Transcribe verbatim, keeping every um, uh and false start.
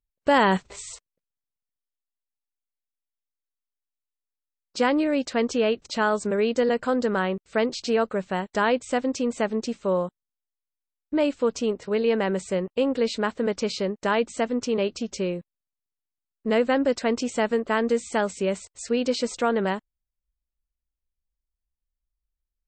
Births. January twenty-eighth Charles Marie de la Condamine, French geographer, died seventeen seventy-four. May fourteenth William Emerson, English mathematician, died seventeen eighty-two. November twenty-seventh Anders Celsius, Swedish astronomer.